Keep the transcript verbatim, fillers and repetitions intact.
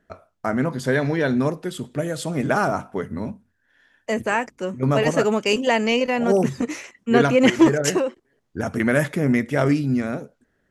A menos que se vaya muy al norte, sus playas son heladas, pues, ¿no? Exacto. Yo me Por eso acuerdo, como que Isla Negra no, oh, yo no la tiene primera vez, mucho. la primera vez que me metí a Viña,